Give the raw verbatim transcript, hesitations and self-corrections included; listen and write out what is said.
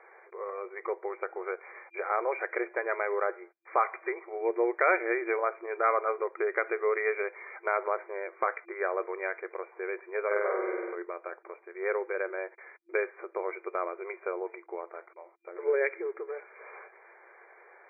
zvykol povedať takú, že, že áno, však kresťania majú radi fakty v úvodzovkách, hej, že vlastne dáva nás do tej kategórie, že nás vlastne fakty alebo nejaké proste veci nezaujímajú, to iba tak proste vierou bereme, bez toho, že to dáva zmysel, logiku a tak, no. Tak... To bol jaký youtuber?